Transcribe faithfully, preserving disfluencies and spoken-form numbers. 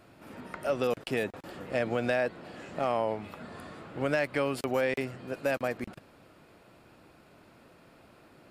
a little kid, and when that um, when that goes away, that, that might be